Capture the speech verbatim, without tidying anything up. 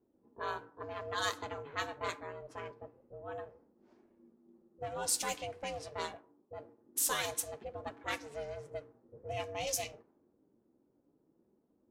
Um, I mean, I'm not, I don't have a background in science, but one of the most striking things about the science and the people that practice it is the, the amazing